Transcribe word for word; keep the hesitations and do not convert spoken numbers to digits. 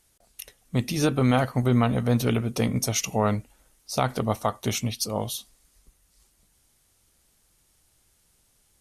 Mit dieser Bemerkung will man eventuelle Bedenken zerstreuen, sagt aber faktisch nichts aus.